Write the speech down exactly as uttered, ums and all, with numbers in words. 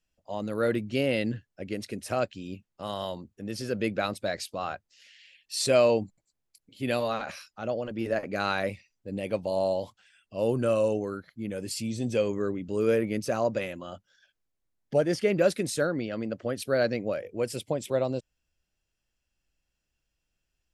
on the road again against Kentucky. Um, and this is a big bounce back spot. So, you know, I, I don't want to be that guy, the Negaval. Oh no, we're, you know, the season's over. We blew it against Alabama. But this game does concern me. I mean, the point spread, I think, what, what's this point spread on this?